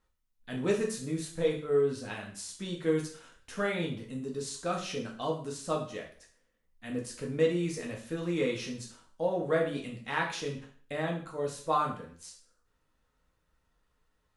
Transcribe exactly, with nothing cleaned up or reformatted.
and with its newspapers and speakers trained in the discussion of the subject, and its committees and affiliations already in action and correspondence,